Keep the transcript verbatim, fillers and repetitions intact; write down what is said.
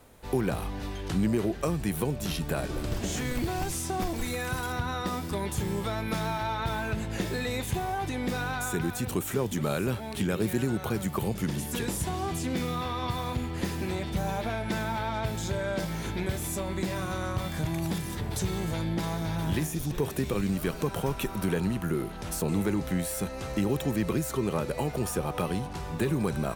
Hola, numéro un des ventes digitales. Je me sens bien quand tout va mal, les fleurs du mal. C'est le titre Fleurs du mal qu'il a révélé auprès du grand public. Ce sentiment n'est pas banal, je me sens bien quand tout va mal. Laissez-vous porter par l'univers pop-rock de La Nuit Bleue, son nouvel opus, et retrouvez Brice Conrad en concert à Paris dès le mois de mars.